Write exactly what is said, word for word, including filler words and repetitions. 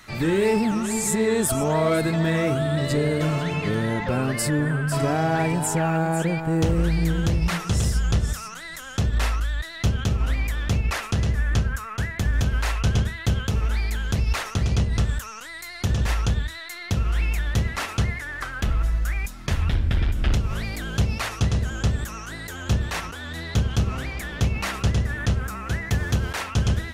This is more than major. They're bound to die inside of this.